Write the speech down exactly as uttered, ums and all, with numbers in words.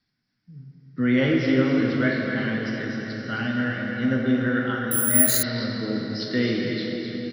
Briazio is recognized as a designer and innovator on the national and global stage.